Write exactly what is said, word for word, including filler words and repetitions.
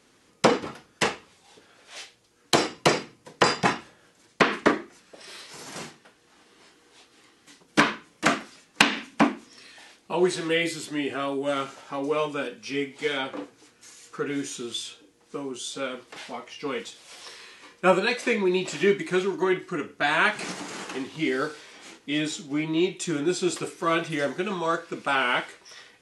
Always amazes me how uh, how well that jig uh, produces those uh, box joints. Now the next thing we need to do, because we're going to put a back in here, is we need to, and this is the front here, I'm going to mark the back,